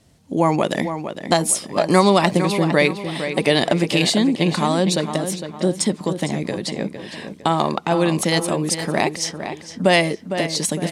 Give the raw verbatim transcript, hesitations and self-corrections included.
warm weather. Warm weather. That's warm weather. normally what I think of spring break, break, like a, a vacation like a in college. In like college, that's like the typical thing I go to. Um, I wouldn't say that's always correct, but that's just like the